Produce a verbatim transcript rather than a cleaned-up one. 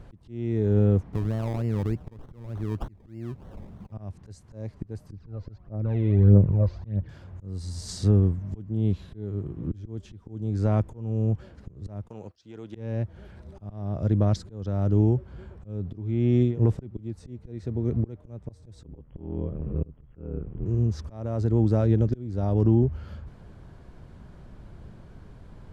Ti v poznávání rychlosti živočichů a v testech ty testy se zase skládají vlastně z vodních živočichů, vodních zákonů, zákonů o přírodě a rybářského řádu. Druhý lov ryb u dětí, který se bude konat vlastně v sobotu, to se skládá ze dvou jednotlivých závodů.